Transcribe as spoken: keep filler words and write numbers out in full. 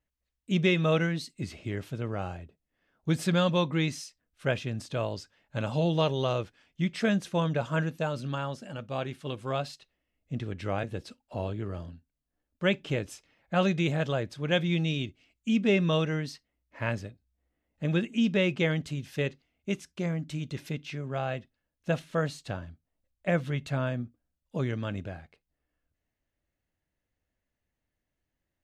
eBay Motors is here for the ride. With some elbow grease, fresh installs, and a whole lot of love, you transformed one hundred thousand miles and a body full of rust into a drive that's all your own. Brake kits, L E D headlights, whatever you need, eBay Motors has it. And with eBay Guaranteed Fit, it's guaranteed to fit your ride the first time, every time, or your money back.